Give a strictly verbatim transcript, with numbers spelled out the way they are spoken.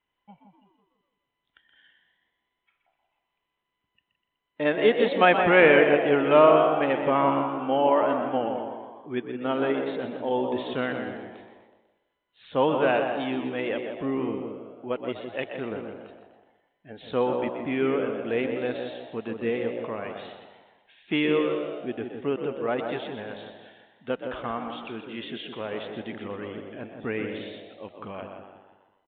And it is my prayer that your love may abound more and more with knowledge and all discernment, so that you may approve what is excellent, and so be pure and blameless for the day of Christ, filled with the fruit of righteousness that comes through Jesus Christ to the glory and praise of God.